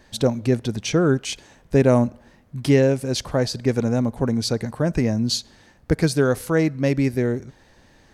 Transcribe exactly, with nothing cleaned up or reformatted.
don't give to the church. They don't give as Christ had given to them according to Second Corinthians because they're afraid maybe they're